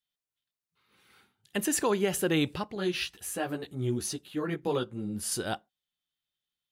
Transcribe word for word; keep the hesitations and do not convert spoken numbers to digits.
And Cisco yesterday published seven new security bulletins uh,